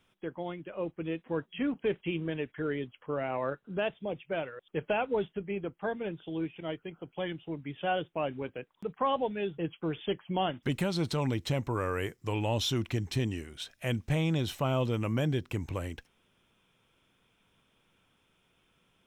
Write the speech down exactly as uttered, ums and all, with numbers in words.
they're going to open it for two fifteen-minute periods per hour. That's much better. If that was to be the permanent solution, I think the plaintiffs would be satisfied with it. The problem is it's for six months. Because it's only temporary, the lawsuit continues, and Payne has filed an amended complaint